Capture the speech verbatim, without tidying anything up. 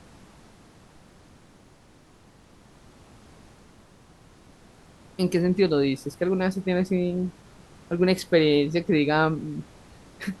¿En qué sentido lo dices? ¿Es que alguna vez tienes así alguna experiencia que diga,